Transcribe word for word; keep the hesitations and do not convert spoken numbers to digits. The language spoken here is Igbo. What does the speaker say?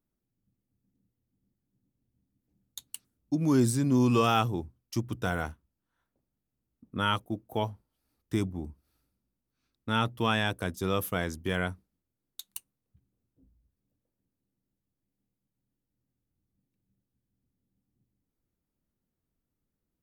Ụmụ ezinụlọ ahụ jupụtara n'akụkụ tebụl, na-atụ anya ka jollof rice bịara.